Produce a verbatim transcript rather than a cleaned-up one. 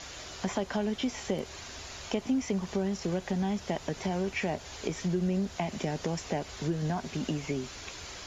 A psychologist said, getting Singaporeans to recognize that a terror threat is looming at their doorstep will not be easy.